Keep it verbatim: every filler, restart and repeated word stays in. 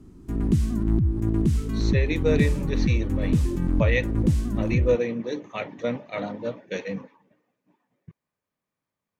செறிவறிந்து சீர்மை பயக்கும் அறிவறிந்து அற்றன் அடங்கப் பெறின்.